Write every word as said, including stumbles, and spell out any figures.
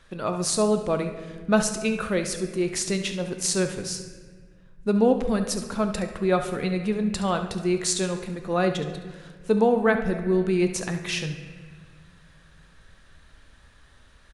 of a solid body must increase with the extension of its surface. The more points of contact we offer in a given time to the external chemical agent, the more rapid will be its action.